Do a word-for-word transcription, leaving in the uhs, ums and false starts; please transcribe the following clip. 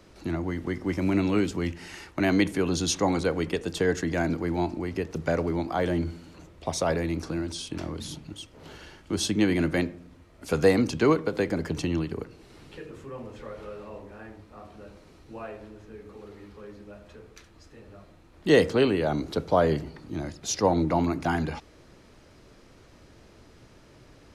You know, we, we, we can win and lose. We, when our midfield is as strong as that, we get the territory game that we want. We get the battle we want. eighteen plus eighteen in clearance. You know, it was, it was, it was a significant event for them to do it, but they're going to continually do it. Kept the foot on the throat though the whole game after that wave in the third quarter. Were you pleased with that to stand up? Yeah, clearly um, to play, you know, a strong, dominant game to